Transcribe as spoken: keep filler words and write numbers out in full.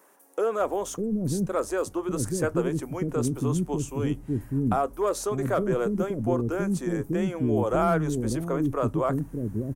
Ana, vamos trazer as dúvidas que certamente muitas pessoas possuem. A doação de cabelo é tão importante? Tem um horário especificamente para doar